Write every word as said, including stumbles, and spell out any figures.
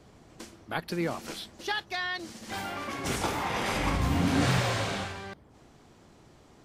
Back to the office. Shotgun!